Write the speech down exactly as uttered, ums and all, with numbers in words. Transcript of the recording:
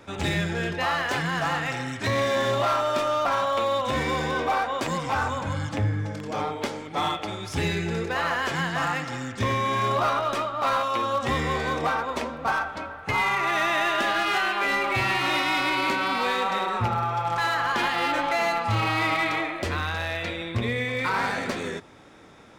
Never die. Oh, don't need to say goodbye.